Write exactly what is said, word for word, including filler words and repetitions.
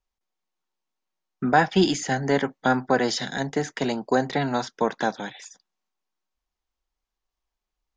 Buffy y Xander van por ella antes que la encuentren los Portadores.